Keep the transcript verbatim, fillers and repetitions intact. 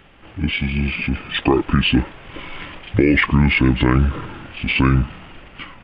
This is just a scrap piece of ball screw, same thing. It's the same